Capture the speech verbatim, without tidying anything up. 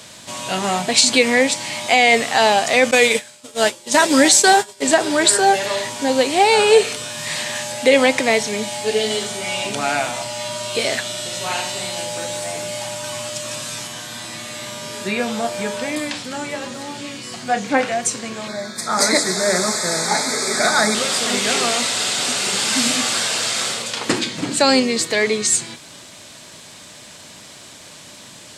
Uh-huh. Like, she's getting hers. And uh, everybody was like, is that Marissa? Is that Marissa? And I was like, hey. They didn't recognize me. But in his name. Wow. Yeah. His last name and first name. Do your, your parents know y'all doing this? But my dad's sitting over there. Oh, that's your dad. Okay. Ah, he looks so young. He's only in his thirties.